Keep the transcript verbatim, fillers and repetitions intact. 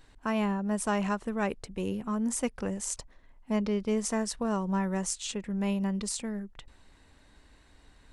I am, as I have the right to be, on the sick list, and it is as well my rest should remain undisturbed.